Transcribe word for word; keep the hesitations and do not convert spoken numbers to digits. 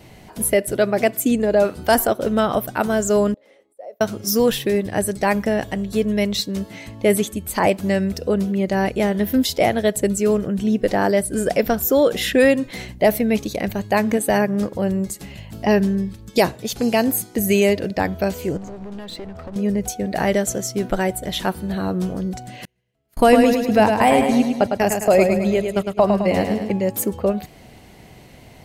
Sets oder Magazinen oder was auch immer auf Amazon. Einfach so schön. Also danke an jeden Menschen, der sich die Zeit nimmt und mir da ja eine fünf Sterne Rezension und Liebe da lässt. Es ist einfach so schön. Dafür möchte ich einfach Danke sagen und ähm, ja, ich bin ganz beseelt und dankbar für unsere wunderschöne Community und all das, was wir bereits erschaffen haben und freue mich über all die Podcast-Folgen, die jetzt noch kommen werden in der Zukunft.